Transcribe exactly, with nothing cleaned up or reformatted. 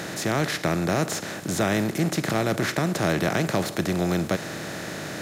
Sozialstandards seien integraler Bestandteil der Einkaufsbedingungen bei